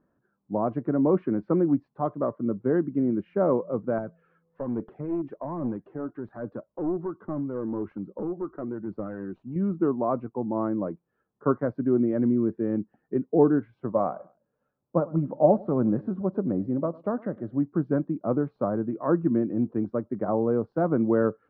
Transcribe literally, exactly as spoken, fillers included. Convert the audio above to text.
logic and emotion. It's something we talked about from the very beginning of the show, of that from the cage on, the characters had to overcome their emotions, overcome their desires, use their logical mind like Kirk has to do in The Enemy Within in order to survive. But we've also, and this is what's amazing about Star Trek, is we present the other side of the argument in things like the Galileo seven, where